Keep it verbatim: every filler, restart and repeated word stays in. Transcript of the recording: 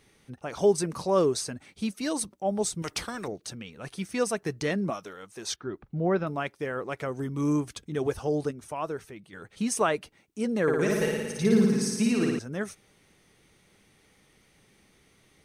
like holds him close, and he feels almost maternal to me. Like he feels like the den mother of this group more than like they're like a removed, you know, withholding father figure. He's like in there with it, dealing with his feelings, and they're